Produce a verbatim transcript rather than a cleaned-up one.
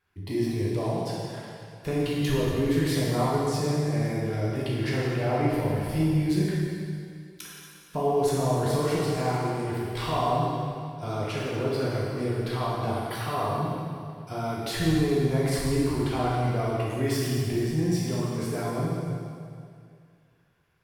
Disney adult. Thank you to our producer, Sam Robinson, and uh, thank you to Trevor Dowdy for our theme music. Follow us on all of our socials at Later for Tom. Uh, check out the website at later for tom dot com. Uh, tune in next week. We're talking about risky business. You don't want to miss that one.